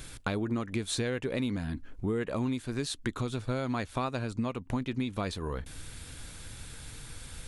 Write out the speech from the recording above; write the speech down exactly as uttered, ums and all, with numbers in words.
I would not give Sarah to any man, were it only for this, because of her my father has not appointed me viceroy.